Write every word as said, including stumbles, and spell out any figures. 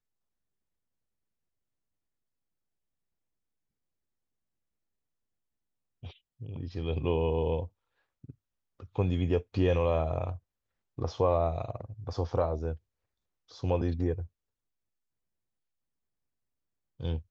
Dici, lo, lo- condividi appieno la, la sua, la sua frase, il suo modo di dire. Mm.